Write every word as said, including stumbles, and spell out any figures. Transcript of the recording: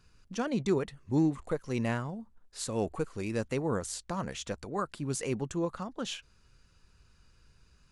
Johnny Dooit moved quickly now, so quickly that they were astonished at the work he was able to accomplish.